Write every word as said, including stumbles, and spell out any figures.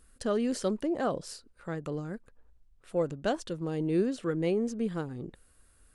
tell you something else," cried the Lark, "for the best of my news remains behind."